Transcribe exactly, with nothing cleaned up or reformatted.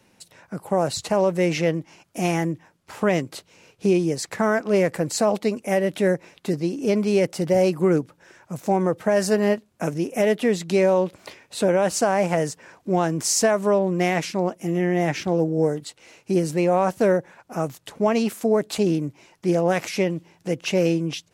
across television and print. He is currently a consulting editor to the India Today Group. A former president of the Editors Guild, Surdesai has won several national and international awards. He is the author of twenty fourteen, The Election That Changed